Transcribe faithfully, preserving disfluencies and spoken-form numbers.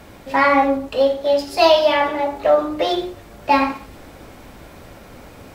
Antes que se llama trompita.